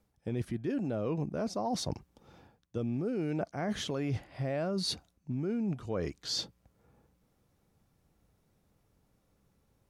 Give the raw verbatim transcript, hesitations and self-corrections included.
And if you did know, that's awesome. The moon actually has moonquakes.